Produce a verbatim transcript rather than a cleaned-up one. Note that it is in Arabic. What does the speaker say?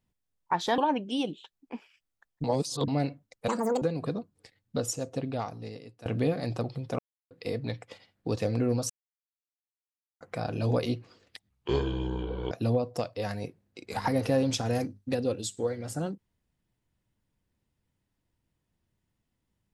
عشان طول عن الجيل. بص هما جدا وكده، بس هي بترجع للتربية. انت ممكن تربي ابنك وتعمل له مثلا ك- اللي هو ايه، اللي هو الط- يعني حاجة كده يمشي عليها جدول أسبوعي مثلا.